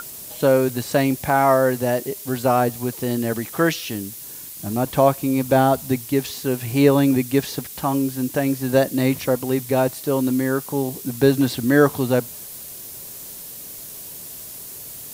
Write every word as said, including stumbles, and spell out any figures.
So the same power that it resides within every Christian. I'm not talking about the gifts of healing, the gifts of tongues and things of that nature. I believe God's still in the miracle, the business of miracles. I